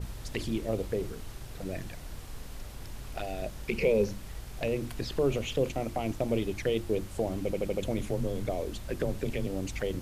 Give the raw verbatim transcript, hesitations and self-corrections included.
the Heat are the favorite to win. Uh, because I think the Spurs are still trying to find somebody to trade with for him, but, but, but twenty-four million dollars. I don't think anyone's trading